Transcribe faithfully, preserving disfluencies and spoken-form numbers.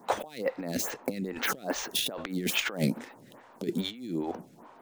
quietness and in trust shall be your strength, but you